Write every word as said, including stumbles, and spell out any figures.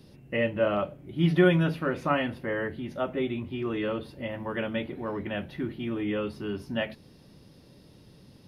And uh, he's doing this for a science fair. He's updating Helios, and we're going to make it where we can have two Helioses next